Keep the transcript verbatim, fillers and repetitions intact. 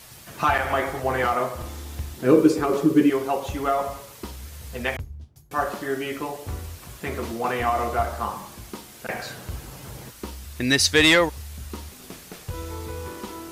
Hi, I'm Mike from one A Auto. I hope this how-to video helps you out. And next parts for your vehicle, think of one A auto dot com. Thanks. In this video,